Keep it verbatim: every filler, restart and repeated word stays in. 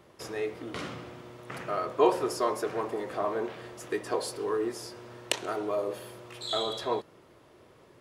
Snake. Uh, both of the songs have one thing in common, is that they tell stories. And I love, I love telling